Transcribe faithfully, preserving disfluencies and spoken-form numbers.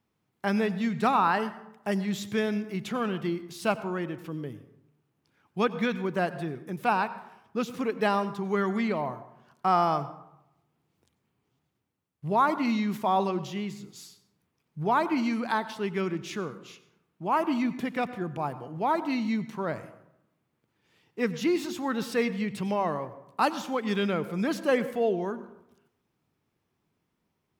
and then you die and you spend eternity separated from me. What good would that do? In fact, let's put it down to where we are. Uh, why do you follow Jesus? Why do you actually go to church? Why do you pick up your Bible? Why do you pray? If Jesus were to say to you tomorrow, I just want you to know, from this day forward,